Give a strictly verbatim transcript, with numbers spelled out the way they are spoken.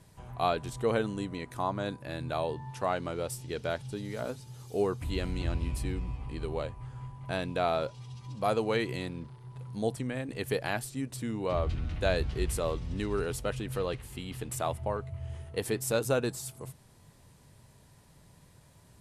uh, just go ahead and leave me a comment, and I'll try my best to get back to you guys, or P M me on YouTube, either way. And uh, by the way, in Multiman, if it asks you to um, that it's a newer, especially for like Thief and South Park, if it says that it's